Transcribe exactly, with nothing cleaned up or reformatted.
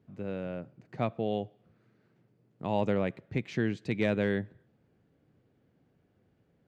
the, the couple, all their like pictures together.